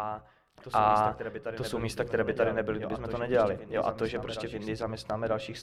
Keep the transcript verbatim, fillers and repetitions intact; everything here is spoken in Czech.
A to jsou místa, které by tady, to jsou místa, které by tady nebyly, kdybychom to nedělali. Jo, a to, že prostě v Indii zaměstnáme dalších